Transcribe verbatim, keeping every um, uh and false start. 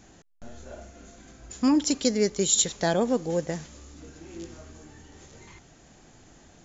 мультики две тысячи второго года